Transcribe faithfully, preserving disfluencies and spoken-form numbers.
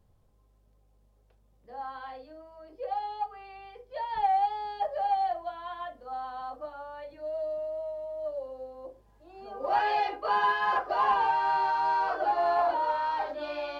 大有学为学万多个有，因为不可的